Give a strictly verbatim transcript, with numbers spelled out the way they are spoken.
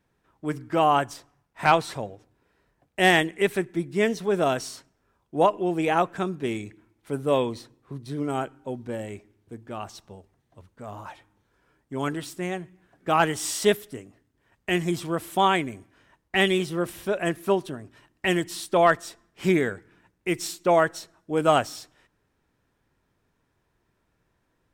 with God's household. And if it begins with us, what will the outcome be for those who do not obey the gospel of God? You understand? God is sifting, and he's refining, and he's ref- and filtering, and it starts here. It starts with us.